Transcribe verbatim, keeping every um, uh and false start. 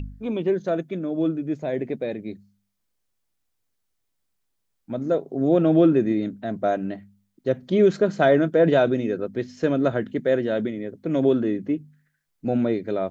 कि Mitchell Starc की no ball दी थी साइड के पैर की, मतलब वो नो बॉल दे दी एम्पायर ने, जबकि उसका साइड में पैर जा भी नहीं रहता, पिच से मतलब हट के पैर जा भी नहीं रहता, तो नो बॉल दे दी थी मुंबई के खिलाफ।